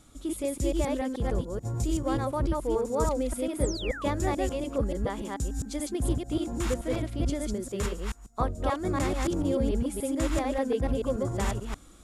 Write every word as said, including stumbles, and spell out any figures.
की selfie camera की तो T one forty four what में सिंगल कैमरा देखने को मिलता है, जिसमें की तीन डिफरेंट फीचर्स मिलते हैं और कैमरा नाइनटीन न्यू में भी सिंगल कैमरा देखने को मिलता है।